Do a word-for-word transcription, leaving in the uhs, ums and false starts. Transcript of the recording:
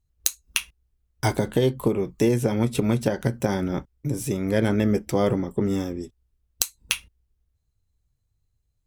Akakaikuru teezamu kimwe kya kataano nizingana n'emitwaro makumi abiri.